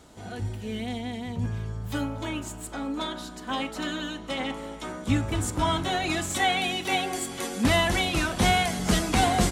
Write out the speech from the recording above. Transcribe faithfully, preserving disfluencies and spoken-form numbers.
Again, the waists are much tighter there. You can squander your savings.